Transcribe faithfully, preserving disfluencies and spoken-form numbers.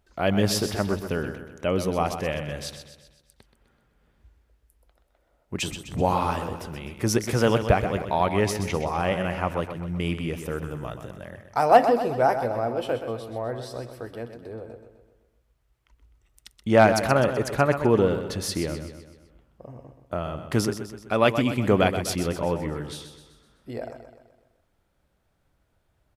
I missed September third. That was the last day I missed. Which is wild to me. Because because I look back at like August and July, and I have like maybe a third of the month in there. I like looking back at them. I wish I posted more. I just like forget to do it. Yeah, it's kind of it's kind of cool to, to see them. Because um, I like that you can go back and see like all of yours. Yeah.